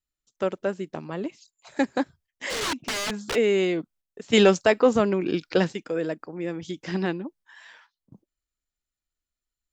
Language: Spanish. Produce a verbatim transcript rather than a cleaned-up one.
tortas y tamales, que es, eh, si los tacos son un el clásico de la comida mexicana, ¿no?